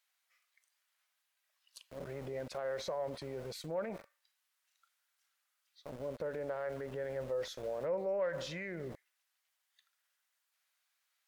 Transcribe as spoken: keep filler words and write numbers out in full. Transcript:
I'll read the entire psalm to you this morning. Psalm one thirty-nine, beginning in verse one. O Lord, you